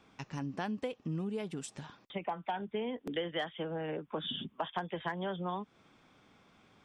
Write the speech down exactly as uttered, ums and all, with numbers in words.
La cantante Núria Justa. Soy cantante desde hace pues bastantes años, ¿no?